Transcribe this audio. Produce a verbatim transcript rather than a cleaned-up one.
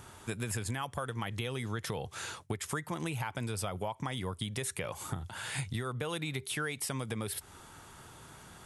This is now part of my daily ritual, which frequently happens as I walk my Yorkie disco. Your ability to curate some of the most